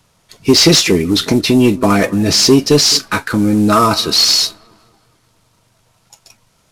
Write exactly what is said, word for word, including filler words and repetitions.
His history was continued by Nicetas Achaemenatus.